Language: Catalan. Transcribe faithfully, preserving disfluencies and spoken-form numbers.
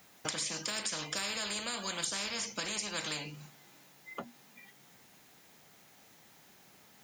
Altres ciutats: El Caire, Lima, Buenos Aires, París i Berlín.